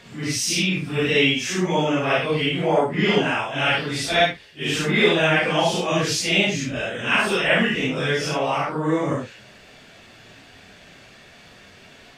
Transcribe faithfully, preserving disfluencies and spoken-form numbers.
received with a true moment of like, okay, you are real now, and I can respect that you're real, and I can also understand you better. And that's what everything, whether it's in a locker room or